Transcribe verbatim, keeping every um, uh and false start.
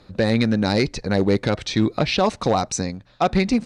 bang in the night and I wake up to a shelf collapsing. A painting